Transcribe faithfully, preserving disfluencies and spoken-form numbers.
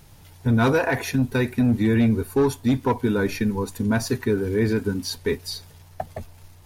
Another action taken during the forced depopulation was to massacre the residents' pets.